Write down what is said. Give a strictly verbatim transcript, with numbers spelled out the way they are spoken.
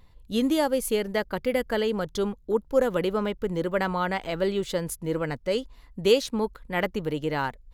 இந்தியாவைச் சேர்ந்த கட்டிடக்கலை மற்றும் உட்புற வடிவமைப்பு நிறுவனமான எவல்யூஷன்ஸ் நிறுவனத்தை தேஷ்முக் நடத்தி வருகிறார்.